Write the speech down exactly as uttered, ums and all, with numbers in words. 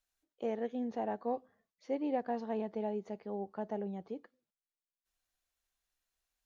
Herrigintzarako zer irakasgai atera ditzakegu Kataluniatik?